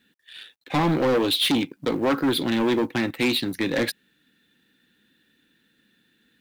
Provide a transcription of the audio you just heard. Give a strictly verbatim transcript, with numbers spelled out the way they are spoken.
Palm oil is cheap, but workers on illegal plantations get extra